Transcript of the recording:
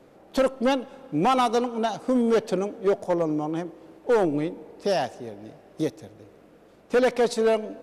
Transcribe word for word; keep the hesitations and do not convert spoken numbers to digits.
Türkmen Manadının hümmetinin yok olunmanı hem oğun tesirini getirdi. Telekeçilerin